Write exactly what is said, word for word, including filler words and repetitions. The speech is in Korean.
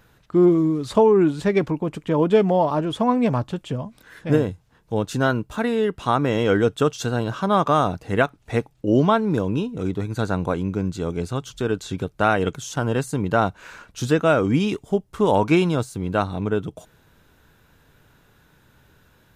그 서울 세계 불꽃축제 어제 뭐 아주 성황리에 마쳤죠. 네. 네. 어, 지난 팔 일 밤에 열렸죠. 주최사인 한화가 대략 백오만 명이 여의도 행사장과 인근 지역에서 축제를 즐겼다 이렇게 추산을 했습니다. 주제가 We Hope Again이었습니다. 아무래도